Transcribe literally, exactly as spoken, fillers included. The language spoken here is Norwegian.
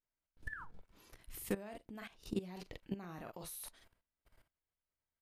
før den er helt nære oss.